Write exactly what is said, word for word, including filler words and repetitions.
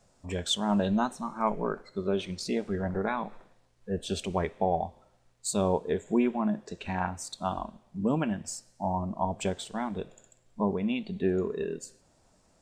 objects around it, and that's not how it works, because as you can see, if we render it out, it's just a white ball. So if we want it to cast um, luminance on objects around it, what we need to do is